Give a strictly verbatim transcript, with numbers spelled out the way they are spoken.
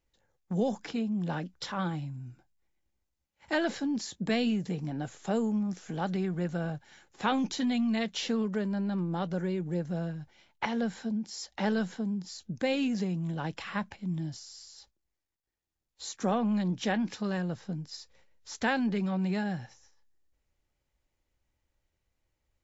walking like time. Elephants bathing in the foam-floody river, fountaining their children in the mothery river. Elephants, elephants, bathing like happiness. Strong and gentle elephants, standing on the earth.